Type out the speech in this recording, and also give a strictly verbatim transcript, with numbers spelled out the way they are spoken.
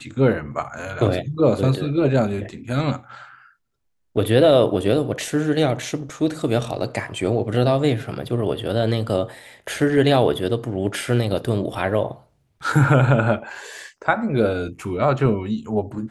几个人吧，呃，两三对个、三四对对个这样就对。顶天了。我觉得，我觉得我吃日料吃不出特别好的感觉，我不知道为什么。就是我觉得那个吃日料，我觉得不如吃那个炖五花肉。他那个主要就一我不